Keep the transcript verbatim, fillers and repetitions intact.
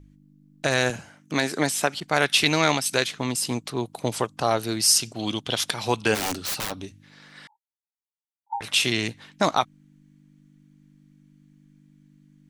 É, mas, mas sabe que Paraty não é uma cidade que eu me sinto confortável e seguro pra ficar rodando, sabe? Paraty. Não, a-